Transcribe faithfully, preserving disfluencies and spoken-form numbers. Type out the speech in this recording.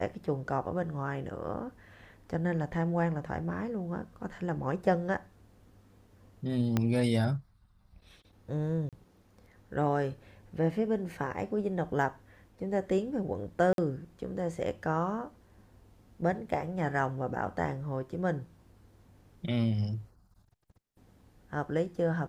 cả cái chuồng cọp ở bên ngoài nữa, cho nên là tham quan là thoải mái luôn á, có thể là mỏi chân á. Ừ, ghê vậy. Ừ. Rồi về phía bên phải của Dinh Độc Lập, chúng ta tiến về quận tư, chúng ta sẽ có bến cảng Nhà Rồng và bảo tàng Hồ Chí Minh. Ừ. Hợp lý chưa? Hợp